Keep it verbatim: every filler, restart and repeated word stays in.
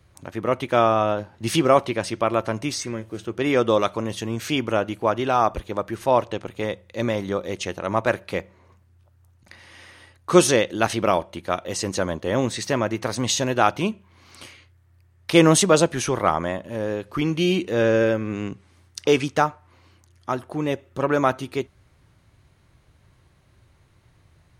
La fibra ottica, di fibra ottica si parla tantissimo in questo periodo, la connessione in fibra di qua di là, perché va più forte, perché è meglio, eccetera. Ma perché? Cos'è la fibra ottica? Essenzialmente è un sistema di trasmissione dati che non si basa più sul rame, eh, quindi ehm, evita alcune problematiche